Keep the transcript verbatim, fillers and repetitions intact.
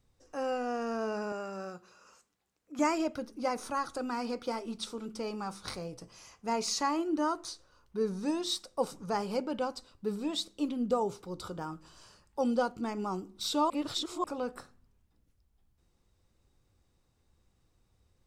Uh, jij, hebt het, jij vraagt aan mij, heb jij iets voor een thema vergeten? Wij zijn dat bewust, of wij hebben dat bewust in een doofpot gedaan. Omdat mijn man zo erg